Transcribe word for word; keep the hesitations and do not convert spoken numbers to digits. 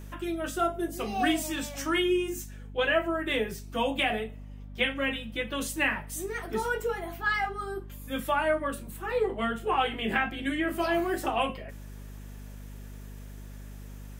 or something, some yeah. Reese's Trees, whatever it is, go get it. Get ready, get those snacks. Go enjoy the fireworks. The fireworks, fireworks? Wow, you mean Happy New Year fireworks? Oh, okay.